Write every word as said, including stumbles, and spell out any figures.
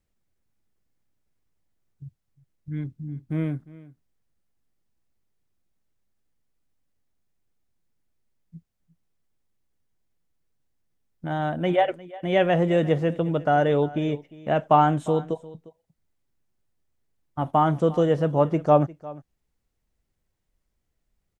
हम्म हम्म हम्म। हाँ, नहीं यार, नहीं यार, वैसे जो जैसे तुम बता रहे हो कि यार पाँच सौ तो, हाँ पाँच सौ तो जैसे बहुत ही कम।